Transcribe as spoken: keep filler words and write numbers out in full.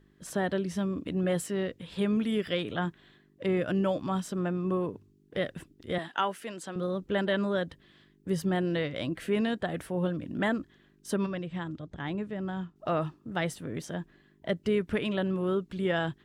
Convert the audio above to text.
så er der ligesom en masse hemmelige regler øh, og normer, som man må ja, ja, affinde sig med. Blandt andet, at hvis man øh, er en kvinde, der er et forhold med en mand, så må man ikke have andre drengevenner, og vice versa. At det på en eller anden måde bliver